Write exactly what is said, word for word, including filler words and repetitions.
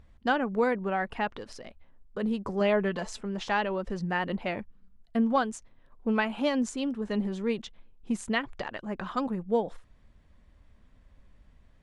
Not a word would our captive say, but he glared at us from the shadow of his matted hair, and once, when my hand seemed within his reach, he snapped at it like a hungry wolf.